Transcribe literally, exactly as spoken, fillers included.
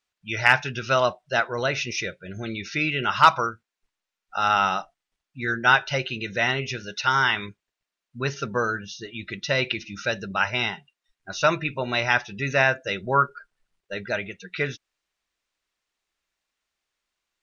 you have to develop that relationship. And when you feed in a hopper, uh, you're not taking advantage of the time with the birds that you could take if you fed them by hand. Now, some people may have to do that. They work. They've got to get their kids